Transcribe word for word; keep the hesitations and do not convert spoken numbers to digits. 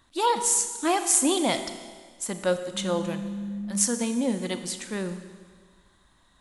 "Yes, I have seen it," said both the children, and so they knew that it was true.